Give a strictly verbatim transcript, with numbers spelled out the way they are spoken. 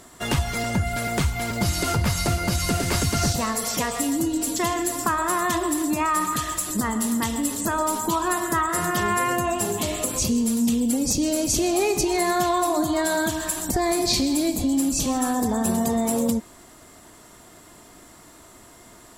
小小的一阵风呀，慢慢地走过来，请你们歇歇脚呀，暂时停下来。